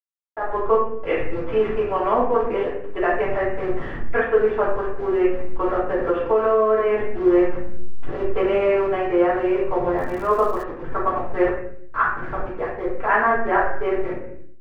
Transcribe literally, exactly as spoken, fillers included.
Tampoco es muchísimo, ¿no? Porque gracias a este rostro visual pues pude conocer los colores, pude tener una idea de cómo era mi ropa, por supuesto conocer a mi familia cercana ya desde